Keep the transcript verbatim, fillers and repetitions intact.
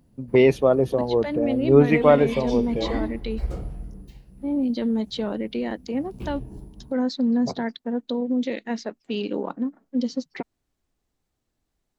Base वाले song बचपन होते में हैं, नहीं, बड़े म्यूजिक वाले में सॉन्ग जब होते हैं। मैच्योरिटी नहीं नहीं जब मैच्योरिटी आती है ना तब थोड़ा सुनना स्टार्ट करा तो मुझे ऐसा फील हुआ ना, जैसे